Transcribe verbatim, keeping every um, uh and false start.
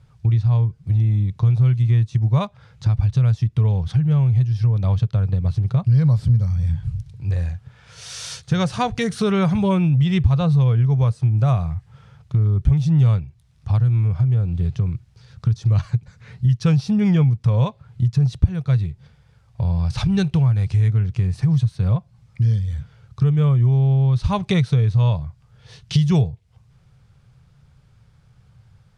우리 사업, 이 건설기계 지부가 자 발전할 수 있도록 설명해 주시러 나오셨다는데 맞습니까? 네, 맞습니다. 예. 네, 제가 사업계획서를 한번 미리 받아서 읽어보았습니다. 그 병신년 발음하면 이제 좀 그렇지만 이천십육 년부터 이천십팔 년까지 어, 삼 년 동안의 계획을 이렇게 세우셨어요. 네. 예. 그러면 요 사업계획서에서 기조